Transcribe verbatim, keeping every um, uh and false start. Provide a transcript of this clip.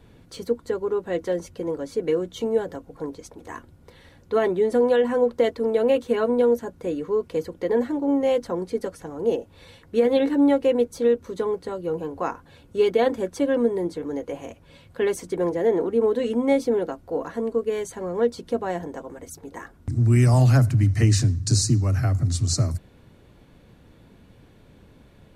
지속적으로 발전시키는 것이 매우 중요하다고 강조했습니다. 또한 윤석열 한국 대통령의 계엄령 사태 이후 계속되는 한국 내 정치적 상황이 미한일 협력에 미칠 부정적 영향과 이에 대한 대책을 묻는 질문에 대해 클래스 지명자는 우리 모두 인내심을 갖고 한국의 상황을 지켜봐야 한다고 말했습니다. We all have to be patient to see what happens with South.